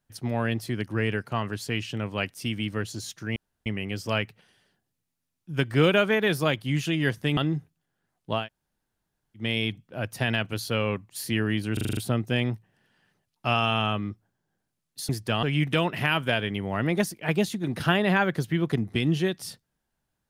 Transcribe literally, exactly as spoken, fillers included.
it's more into the greater conversation of like T V versus streaming is like the good of it is like usually your thing done, like you made a ten episode series or something. Um, it's done. So you don't have that anymore. I mean, I guess I guess you can kind of have it because people can binge it.